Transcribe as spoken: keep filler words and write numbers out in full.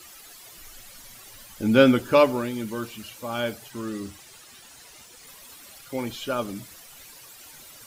And then the covering in verses five through twenty-seven.